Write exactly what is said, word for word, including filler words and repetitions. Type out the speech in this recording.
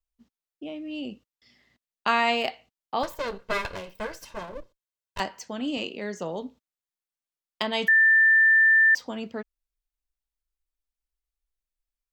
Yay me. I also bought my first home at twenty-eight years old, and I twenty percent